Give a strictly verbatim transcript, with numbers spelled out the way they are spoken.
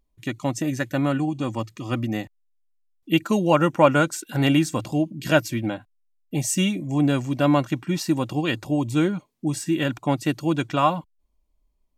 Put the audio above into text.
que contient exactement l'eau de votre robinet. EcoWater Products analyse votre eau gratuitement. Ainsi, vous ne vous demanderez plus si votre eau est trop dure ou si elle contient trop de chlore.